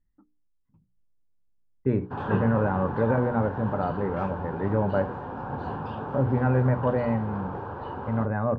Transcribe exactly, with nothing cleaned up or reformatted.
Sí, lo tengo en ordenador. Creo que había una versión para la Play, vamos, el de ello me parece- al final es mejor en, en ordenador.